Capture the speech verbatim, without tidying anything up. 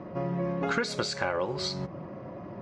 Christmas carols